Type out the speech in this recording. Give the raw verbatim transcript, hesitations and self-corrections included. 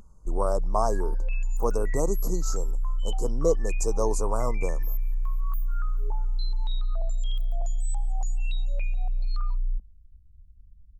They were admired for their dedication and commitment to those around them.